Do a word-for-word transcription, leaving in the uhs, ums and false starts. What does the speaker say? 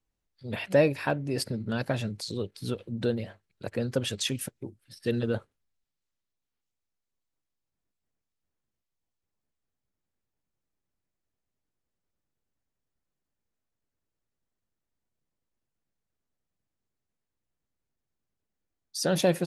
محتاج حد يسند معاك عشان تزق تزق الدنيا، لكن انت مش هتشيل فريق في السن ده. بس انا شايف